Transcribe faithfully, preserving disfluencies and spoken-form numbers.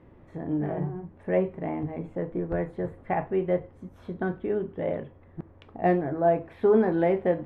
Een uh, freight train. He said he was just happy that it's not you there. And like sooner or later